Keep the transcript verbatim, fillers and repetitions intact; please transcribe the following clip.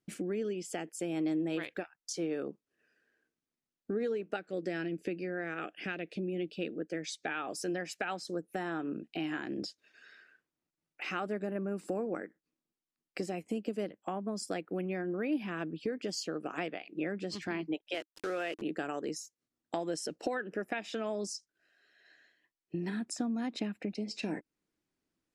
really sets in and they've right. got to really buckle down and figure out how to communicate with their spouse and their spouse with them and how they're going to move forward. Because I think of it almost like when you're in rehab, you're just surviving. You're just mm-hmm. trying to get through it. You've got all these, all this support and professionals. Not so much after discharge.